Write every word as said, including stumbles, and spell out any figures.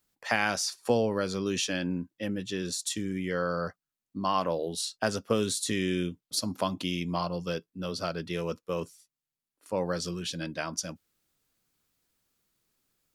pass full resolution images to your models, as opposed to some funky model that knows how to deal with both full resolution and downsample.